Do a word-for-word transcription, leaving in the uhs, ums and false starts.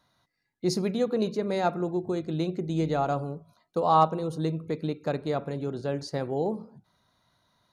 इस वीडियो के नीचे मैं आप लोगों को एक लिंक दिए जा रहा हूं, तो आपने उस लिंक पे क्लिक करके अपने जो रिज़ल्ट्स हैं वो